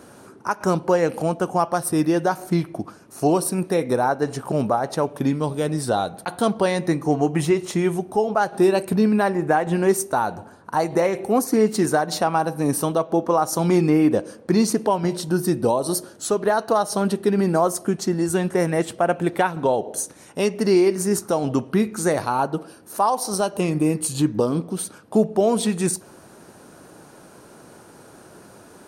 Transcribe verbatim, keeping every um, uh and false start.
A campanha conta com a parceria da FICO, Força Integrada de Combate ao Crime Organizado. A campanha tem como objetivo combater a criminalidade no estado. A ideia é conscientizar e chamar a atenção da população mineira, principalmente dos idosos, sobre a atuação de criminosos que utilizam a internet para aplicar golpes. Entre eles estão do Pix errado, falsos atendentes de bancos, cupons de desconto,